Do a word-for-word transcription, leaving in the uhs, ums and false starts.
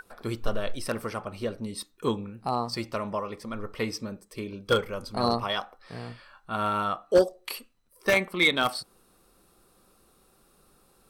Då hittade, istället för att köpa en helt ny ugn ah. så hittade de bara liksom en replacement till dörren som ah. hade pajat. Yeah. Uh, och thankfully enough